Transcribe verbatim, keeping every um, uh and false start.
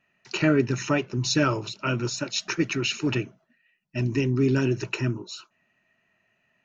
carried the freight themselves over such treacherous footing, and then reloaded the camels.